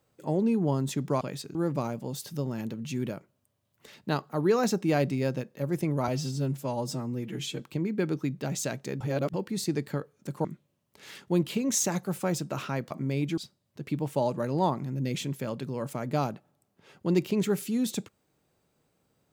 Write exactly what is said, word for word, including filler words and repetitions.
the only ones who brought places revivals to the land of Judah. Now, I realize that the idea that everything rises and falls on leadership can be biblically dissected. I hope you see the cor- the core. When kings sacrificed at the high major, the people followed right along, and the nation failed to glorify God. When the kings refused to